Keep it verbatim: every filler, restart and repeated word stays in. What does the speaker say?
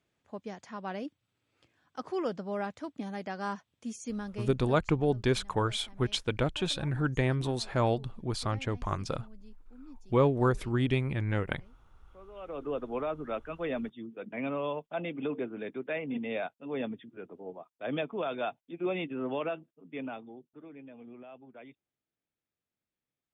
The delectable discourse which the Duchess and her damsels held with Sancho Panza, well worth reading and noting.